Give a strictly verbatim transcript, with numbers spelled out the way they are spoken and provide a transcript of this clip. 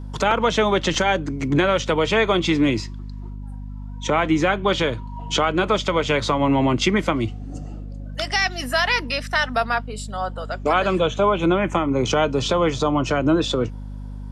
دختر باشه اون بچه، شاید نداشته باشه، یکان چیز نیست، شاید ایزک باشه، شاید نداشته باشه یک سامان مامان. چی میفهمی؟ دیگه میذاره گفتر به ما پیشنهاد داده، شاید هم داشته باشه، نمیفهم دیگه، شاید داشته باشه سامان، شاید نداشته باشه.